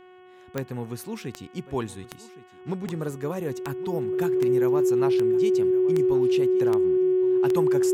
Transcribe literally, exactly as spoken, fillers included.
Поэтому вы слушайте и пользуйтесь. Мы будем разговаривать о том, как тренироваться нашим детям и не получать травмы, о том, как